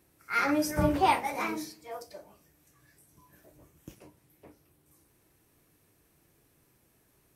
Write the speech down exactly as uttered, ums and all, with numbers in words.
I'm just doing it, but I'm still doing it.